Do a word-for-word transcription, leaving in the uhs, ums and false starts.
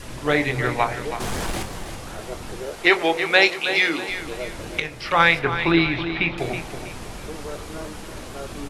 great in your life. It will make you, in trying to please people,